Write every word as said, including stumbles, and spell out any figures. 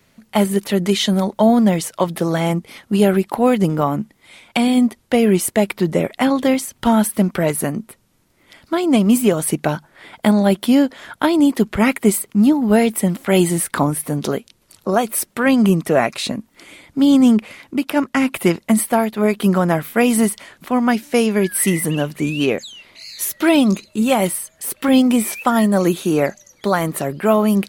as the traditional owners of the land we are recording on, and pay respect to their elders, past and present. My name is Josipa, and like you, I need to practice new words and phrases constantly. Let's spring into action, meaning become active and start working on our phrases for my favorite season of the year. Spring, yes, spring is finally here. Plants are growing,